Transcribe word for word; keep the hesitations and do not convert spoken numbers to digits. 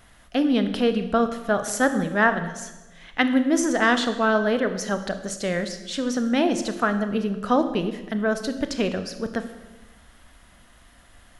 Amy and Katy both felt suddenly ravenous, and when Missus Ashe a while later was helped up the stairs, she was amazed to find them eating cold beef and roasted potatoes with the